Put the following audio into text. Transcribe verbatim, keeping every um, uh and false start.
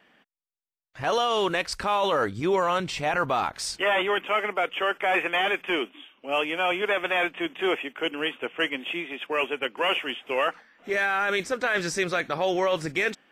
Hello, next caller. You are on Chatterbox. Yeah, you were talking about short guys and attitudes. Well, you know, you'd have an attitude, too, if you couldn't reach the friggin' cheesy swirls at the grocery store. Yeah, I mean, sometimes it seems like the whole world's against